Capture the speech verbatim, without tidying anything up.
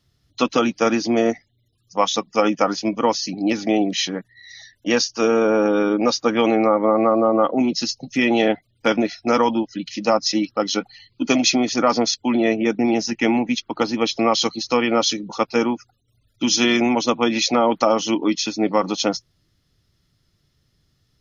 totalitaryzmy, zwłaszcza totalitaryzm w Rosji, nie zmienił się. Jest e, nastawiony na, na, na, na unicestwienie pewnych narodów, likwidację ich, także tutaj musimy razem wspólnie jednym językiem mówić, pokazywać tę naszą historię, naszych bohaterów, którzy, można powiedzieć, na ołtarzu ojczyzny bardzo często